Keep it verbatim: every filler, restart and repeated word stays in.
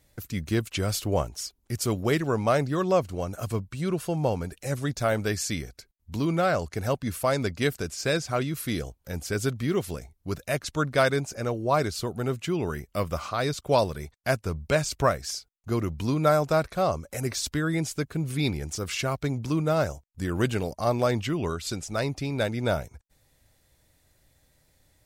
If you give just once, it's a way to remind your loved one of a beautiful moment every time they see it. Blue Nile can help you find the gift that says how you feel and says it beautifully, with expert guidance and a wide assortment of jewelry of the highest quality at the best price. Go to blue nile dot com and experience the convenience of shopping Blue Nile, the original online jeweler since nineteen ninety-nine.